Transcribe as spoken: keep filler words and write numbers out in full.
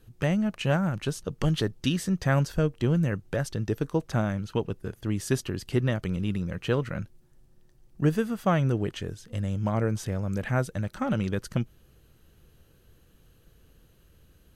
bang-up job. Just a bunch of decent townsfolk doing their best in difficult times, what with the three sisters kidnapping and eating their children. Revivifying the witches in a modern Salem that has an economy that's com-